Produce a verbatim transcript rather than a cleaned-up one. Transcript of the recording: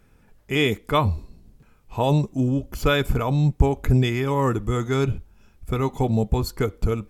Eka. Han ok seg fram på kne og ølbøger for å komme på skøtthøll